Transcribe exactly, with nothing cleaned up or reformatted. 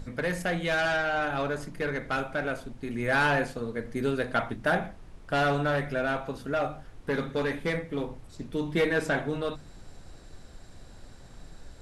La empresa ya ahora sí que reparta las utilidades o retiros de capital, cada una declarada por su lado. Pero, por ejemplo, si tú tienes algún otro